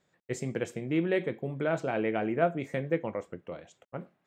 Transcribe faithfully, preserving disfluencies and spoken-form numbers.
Es imprescindible que cumplas la legalidad vigente con respecto a esto, ¿vale?